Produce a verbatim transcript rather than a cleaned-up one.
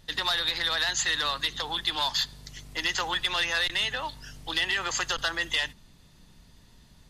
el tema de lo que es el balance de, los, de estos últimos, en estos últimos días de enero, un enero que fue totalmente